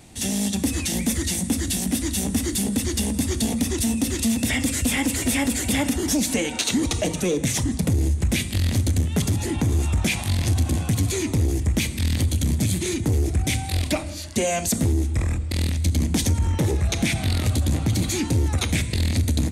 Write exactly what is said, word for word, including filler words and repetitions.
And baby. Goddamn.